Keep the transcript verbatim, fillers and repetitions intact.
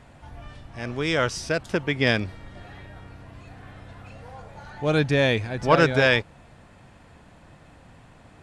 And we are set to begin. What a day. I tell what a you. day.